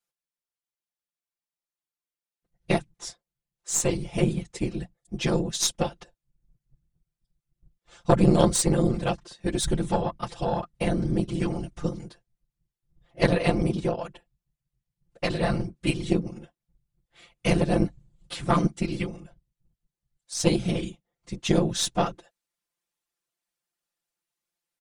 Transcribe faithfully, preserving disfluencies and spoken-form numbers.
ett. Säg hej till Joe Spud. Har du någonsin undrat hur det skulle vara att ha en miljon pund? Eller en miljard? Eller en biljon? Eller en kvantiljon? Säg hej till Joe Spud.